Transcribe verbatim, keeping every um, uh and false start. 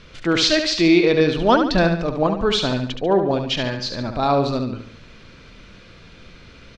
After sixty, it is one-tenth of one percent, or one chance in a thousand.